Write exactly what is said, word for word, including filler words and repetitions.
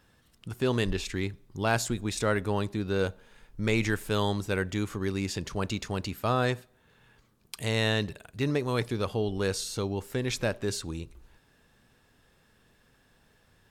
the film industry. Last week we started going through the major films that are due for release in twenty twenty-five, and I didn't make my way through the whole list, so we'll finish that this week.